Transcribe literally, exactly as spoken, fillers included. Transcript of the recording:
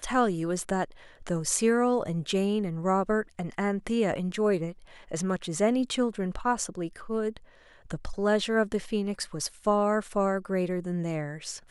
tell you is that though Cyril and Jane and Robert and Anthea enjoyed it as much as any children possibly could, the pleasure of the Phoenix was far, far greater than theirs.